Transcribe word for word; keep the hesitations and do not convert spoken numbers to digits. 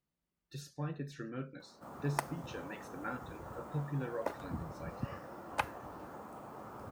Despite its remoteness, this feature makes the mountain a popular rock climbing site.